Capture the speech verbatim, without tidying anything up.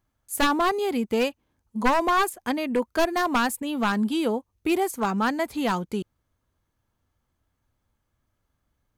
સામાન્ય રીતે, ગોમાંસ અને ડુક્કરના માંસની વાનગીઓ પીરસવામાં નથી આવતી.